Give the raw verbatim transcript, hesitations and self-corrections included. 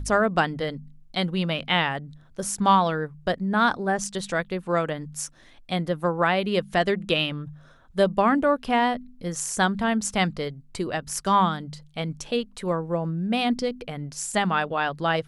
are abundant, and we may add, the smaller but not less destructive rodents, and a variety of feathered game, the barn door cat is sometimes tempted to abscond and take to a romantic and semi-wild life